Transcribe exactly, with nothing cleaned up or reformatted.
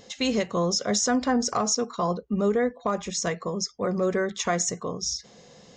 Vehicles are sometimes also called motor quadricycles or motor tricycles.